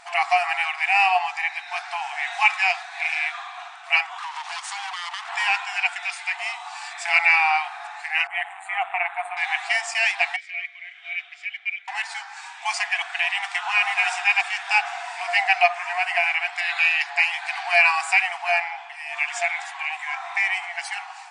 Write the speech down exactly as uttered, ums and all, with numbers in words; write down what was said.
trabajado de manera ordenada, vamos a tener dispuesto eh, guardias eh, durante, antes de la filtración de aquí, se van a generar vías exclusivas para casos de emergencia y también se van a disponer lugares especiales para el comercio, cosa que los peregrinos que puedan ir a visitar la fiesta no tengan la problemática de repente de que, que no puedan avanzar y no puedan eh, realizar su peregrinación.